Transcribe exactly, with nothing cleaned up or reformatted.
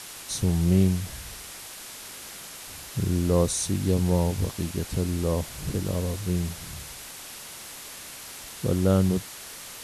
معصومین لا سیما بقیة الله فی الأراضین و لا